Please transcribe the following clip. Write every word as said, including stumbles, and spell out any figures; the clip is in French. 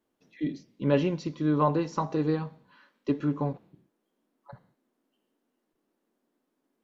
Tu- imagine si tu le vendais sans T V A, t'es plus con.